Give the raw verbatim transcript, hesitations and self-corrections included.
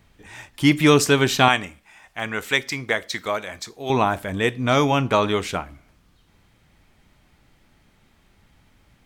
Keep your sliver shining and reflecting back to God and to all life, and let no one dull your shine.